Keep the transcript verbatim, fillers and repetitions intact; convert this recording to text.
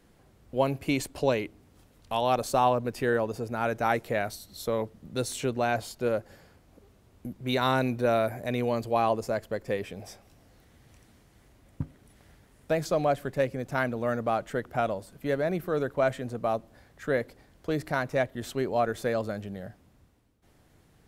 one-piece plate, all out of solid material. This is not a die cast, so this should last uh, beyond uh, anyone's wildest expectations. Thanks so much for taking the time to learn about Trich pedals. If you have any further questions about Trich, please contact your Sweetwater sales engineer.